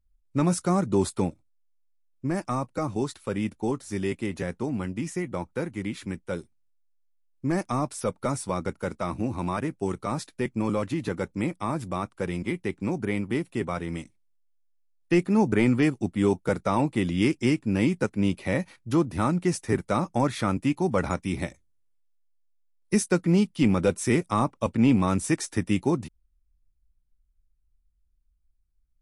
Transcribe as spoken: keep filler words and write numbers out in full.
नमस्कार दोस्तों, मैं आपका होस्ट फरीदकोट जिले के जैतो मंडी से डॉक्टर गिरीश मित्तल। मैं आप सबका स्वागत करता हूं हमारे पॉडकास्ट टेक्नोलॉजी जगत में। आज बात करेंगे टेक्नो ब्रेनवेव के बारे में। टेक्नो ब्रेनवेव उपयोगकर्ताओं के लिए एक नई तकनीक है जो ध्यान की स्थिरता और शांति को बढ़ाती है। इस तकनीक की मदद से आप अपनी मानसिक स्थिति को